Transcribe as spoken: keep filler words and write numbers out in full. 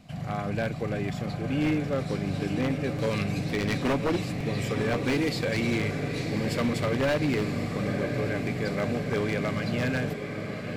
a hablar con la dirección jurídica, con el intendente, con de Necrópolis, con Soledad Pérez. Ahí comenzamos a hablar y el, con el doctor Enrique Ramos de hoy a la mañana.